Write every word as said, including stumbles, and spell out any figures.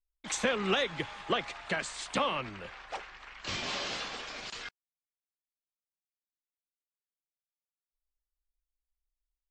their leg like Gaston.